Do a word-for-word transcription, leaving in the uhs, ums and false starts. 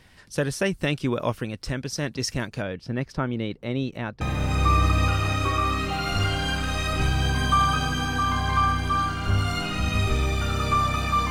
So to say thank you, we're offering a ten percent discount code. So next time you need any outdoor...